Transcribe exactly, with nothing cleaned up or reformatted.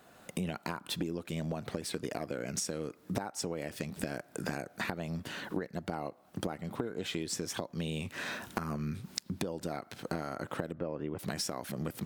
you know, apt to be looking in one place or the other. And so that's the way I think that, that having written about Black and queer issues has helped me um, build up uh, a credibility with myself and with